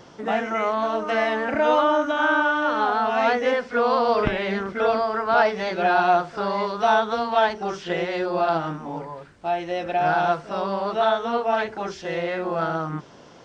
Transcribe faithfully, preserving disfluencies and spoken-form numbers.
Vai roda en roda, vai de flor en flor, vai de brazo dado, vai co seu amor. Vai de brazo dado, vai co seu amor.